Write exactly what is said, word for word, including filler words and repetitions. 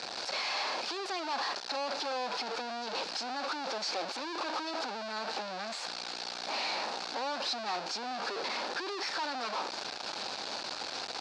現在は東京を拠点に樹木医として全国を飛び回っています。大きな樹木、古くからの